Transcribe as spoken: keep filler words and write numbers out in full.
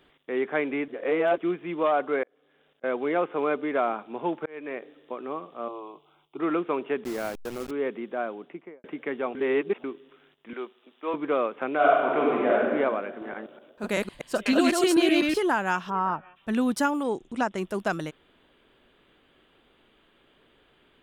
ရခိုင်ဒေသအဲအကျိုးစီးပွားအတွက်အဲဝင်ရောက်ဆောင်ရွက်ပေးတာမဟုတ်ဘဲနဲ့ပေါ့နော်သူတို့လှုပ်ဆောင်ချက်တွေဟာကျွန်တော်တို့ရဲ့ဒေသကိုထိခိုက်ထိခိုက်ကြောင်းလေဒီလိုပြောပြီးတော့ဆန္ဒထုတ်ထုတ်နေတာတွေ့ရပါတယ်ခင်ဗျာဟုတ်ကဲ့ဆိုတော့ဒီလိုအခြေအနေတွေဖြစ်လာတာဟာဘယ်လိုကြောင့်လို့ဦးလှသိန်းသုံးသပ်မလဲ